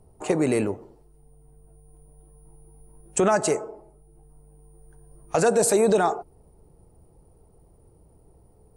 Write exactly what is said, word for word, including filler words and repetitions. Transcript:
के भी ले लो। चुनाचे हजरत सैयदना